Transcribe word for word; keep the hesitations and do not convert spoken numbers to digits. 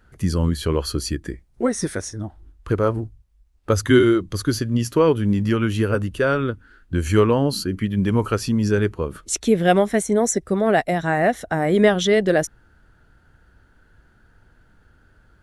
qu'ils ont eu sur leur société. Oui, c'est fascinant. Préparez-vous. Parce que parce que c'est une histoire d'une idéologie radicale, de violence et puis d'une démocratie mise à l'épreuve. Ce qui est vraiment fascinant, c'est comment la R A F a émergé de la